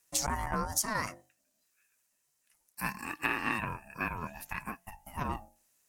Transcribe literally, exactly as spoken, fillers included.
try it all the time. I, I, I don't, I don't understand. I don't,